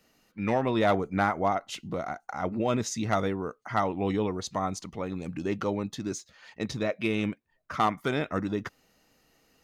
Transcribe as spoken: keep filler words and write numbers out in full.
normally I would not watch, but I, I want to see how they were, how Loyola responds to playing them. Do they go into this, into that game confident, or do they